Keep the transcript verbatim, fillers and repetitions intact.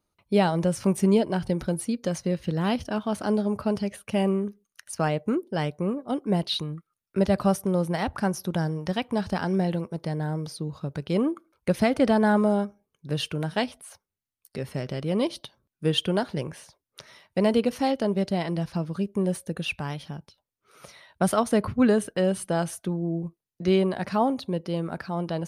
Ja, und das funktioniert nach dem Prinzip, das wir vielleicht auch aus anderem Kontext kennen: Swipen, liken und matchen. Mit der kostenlosen App kannst du dann direkt nach der Anmeldung mit der Namenssuche beginnen. Gefällt dir der Name? Wischst du nach rechts. Gefällt er dir nicht? Wischst du nach links. Wenn er dir gefällt, dann wird er in der Favoritenliste gespeichert. Was auch sehr cool ist, ist, dass du den Account mit dem Account deines